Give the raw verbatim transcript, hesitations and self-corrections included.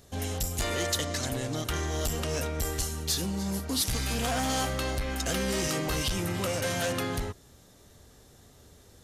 የጨካነ መቃብ ትሙስ ፍቅራ ጠሌ ማይህወት